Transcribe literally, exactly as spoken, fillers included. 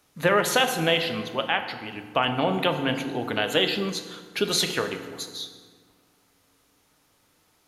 Their assassinations were attributed by non-governmental organizations to the security forces.